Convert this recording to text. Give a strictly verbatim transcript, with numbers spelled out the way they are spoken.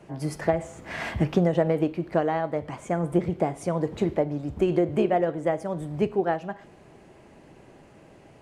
Du stress, qui n'a jamais vécu de colère, d'impatience, d'irritation, de culpabilité, de dévalorisation, du découragement.